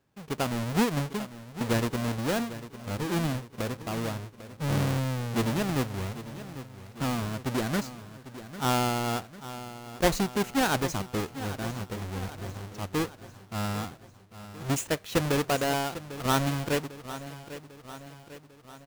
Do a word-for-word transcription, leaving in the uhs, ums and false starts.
kita nunggu mungkin tiga hari kemudian baru ini baru ketahuan. Hmm. Jadinya menurut gua nah, to be honest uh, uh, positifnya ada satu ya kan satu satu uh, distraction daripada running trade running trade running trade